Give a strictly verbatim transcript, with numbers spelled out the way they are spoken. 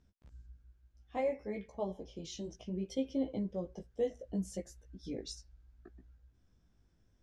Higher grade qualifications can be taken in both the fifth and sixth years.